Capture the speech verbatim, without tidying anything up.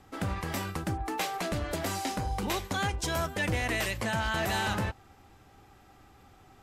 muqacho gadererkaaga